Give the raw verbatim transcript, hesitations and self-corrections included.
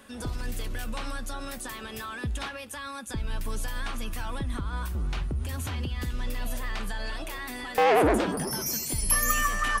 做มันเจ็บระบบมาจมใจมันนอนจอยไปจ้างหัวใจมาผู้สาวที่เขาเล่นหอกังไฟในงานมันนั่งสถานจะล้างกัน